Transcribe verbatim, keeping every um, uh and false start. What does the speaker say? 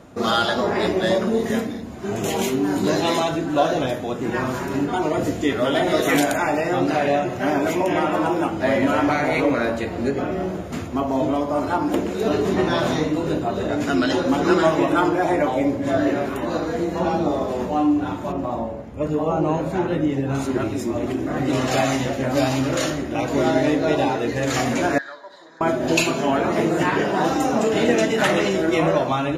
มาแล้วก็เปลี่ยนแปลงทุกอย่างแล้วทำมาร้อยเท่าไหร่ปกติตั้งร้อยสิบเจ็ดร้อยแล้วทำได้แล้วทำได้แล้วแล้วลงมาน้ำหนักแต่มาบางเองมาเจ็ดนิดมาบอกเราตอนค่ำท่านมาเนี่ยมันเราค่ำแล้วให้เรากินวันหนักวันเบาก็ถือว่าน้องสู้ได้ดีเลยนะจริงใจหลายคนไม่ไม่ด่าเลยแค่คำมาคุมมาถอยแล้วนี่ใช่ไหมที่ทำให้เกมมันออกมาเลย